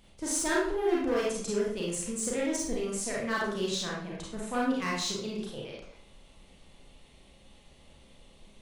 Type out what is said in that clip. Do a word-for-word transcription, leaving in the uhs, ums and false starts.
To stump another boy to do a thing is considered as putting a certain obligation on him to perform the action indicated.